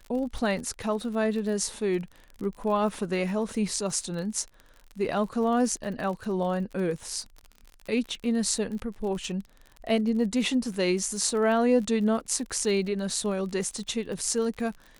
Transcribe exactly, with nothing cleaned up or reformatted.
All plants cultivated as food require for their healthy sustenance the alkalis and alkaline earths, each in a certain proportion, and in addition to these, the Cerealia do not succeed in a soil destitute of silica